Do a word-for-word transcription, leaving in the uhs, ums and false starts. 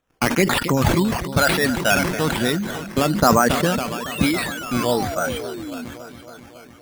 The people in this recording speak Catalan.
Aquests cossos presenten tots ells planta baixa, pis i golfes.